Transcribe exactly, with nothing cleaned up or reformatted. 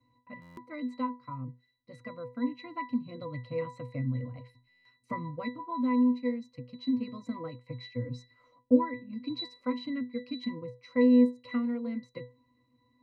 At home threads dot com, discover furniture that can handle the chaos of family life. From wipeable dining chairs to kitchen tables and light fixtures. Or you can just freshen up your kitchen with trays, counter lamps, de-